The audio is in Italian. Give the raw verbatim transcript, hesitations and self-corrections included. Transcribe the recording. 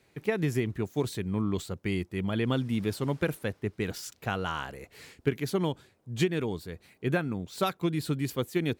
Perché ad esempio, forse non lo sapete, ma le Maldive sono perfette per scalare, perché sono generose e danno un sacco di soddisfazioni a